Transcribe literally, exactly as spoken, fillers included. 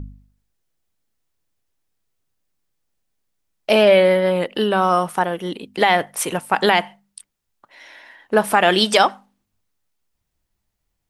Eh, los faroli- la- sí, los, fa- la- los farolillos